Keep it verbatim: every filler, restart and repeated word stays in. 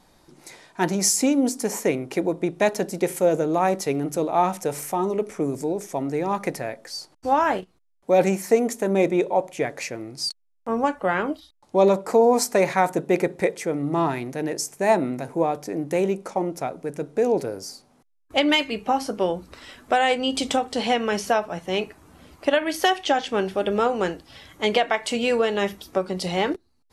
And he seems to think it would be better to defer the lighting until after final approval from the architects. Why? Well, he thinks there may be objections. On what grounds? Well, of course, they have the bigger picture in mind, and it's them who are in daily contact with the builders. It may be possible, but I need to talk to him myself, I think. Could I reserve judgment for the moment and get back to you when I've spoken to him?